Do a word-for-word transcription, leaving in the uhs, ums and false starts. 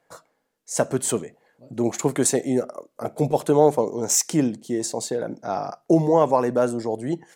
ça peut te sauver. Donc je trouve que c'est une, un comportement, enfin un skill qui est essentiel à, à au moins avoir les bases aujourd'hui